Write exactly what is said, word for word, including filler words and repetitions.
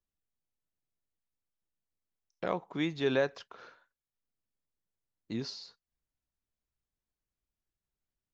É o Kwid elétrico. Isso.